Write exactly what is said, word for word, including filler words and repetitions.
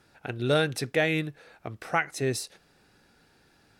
and learn to gain and practice